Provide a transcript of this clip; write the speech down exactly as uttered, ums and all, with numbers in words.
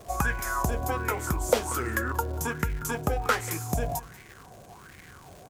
Sippin' on some scissors. Sippin' on some